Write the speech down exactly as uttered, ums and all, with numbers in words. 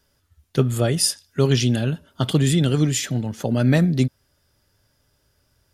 Top Vice, l'original, introduisit une révolution dans le format même des